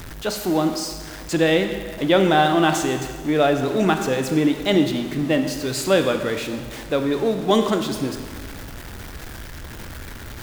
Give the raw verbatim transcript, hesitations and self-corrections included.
Just for once, today, a young man on acid realised that all matter is merely energy condensed to a slow vibration, that we are all one consciousness